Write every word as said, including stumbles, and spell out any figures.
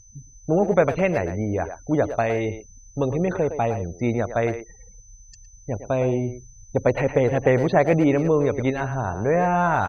มึงว่ากูไปประเทศไหนดีอ่ะกูอยากไปเมืองที่ไม่เคยไปของจีนอยากไปอยากไปอยากไปไทเปไทเปผู้ชายก็ดีนะมึงอยากไปกินอาหารด้วยอ่ะ